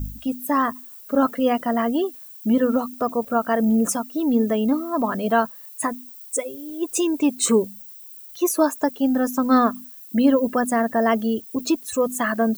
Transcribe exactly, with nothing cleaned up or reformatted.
चिकित्सा प्रक्रियाका लागि मेरो रक्तको प्रकार मिल्छ कि मिल्दैन भनेर साँच्चै चिन्तित छु। के स्वास्थ्य केन्द्रसँग मेरो उपचारका लागि उचित स्रोत साधन